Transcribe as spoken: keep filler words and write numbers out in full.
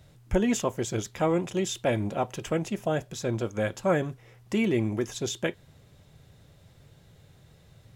Police officers currently spend up to twenty-five percent of their time dealing with suspected